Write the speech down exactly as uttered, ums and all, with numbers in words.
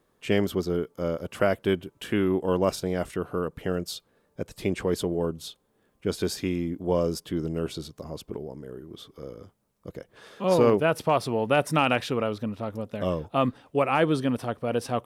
James was a, uh, attracted to or lusting after her appearance at the Teen Choice Awards, just as he was to the nurses at the hospital while Mary was... Uh, okay. Oh, so, that's possible. That's not actually what I was going to talk about there. Oh. Um, what I was going to talk about is how